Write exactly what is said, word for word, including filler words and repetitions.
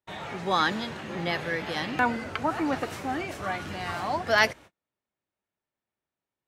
One, never again. I'm working with a client right now. But I